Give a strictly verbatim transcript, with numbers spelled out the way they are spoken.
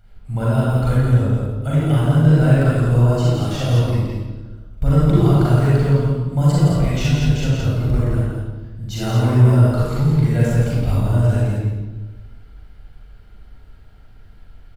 मला अखंड आणि आनंददायक अनुभवाची आशा होती, परंतु हा कार्यक्रम माझ्या अपेक्षांपेक्षा कमी पडला, ज्यामुळे मला खचून गेल्यासारखी भावना झाली.